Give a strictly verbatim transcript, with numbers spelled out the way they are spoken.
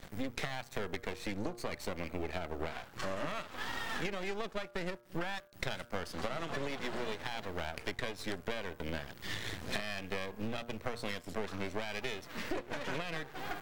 you cast her because she looks like someone who would have a rat. Uh-huh. You know, you look like the hip rat kind of person, but I don't believe you really have a rat because you're better than that. And uh, nothing personally against the person whose rat it is. Leonard,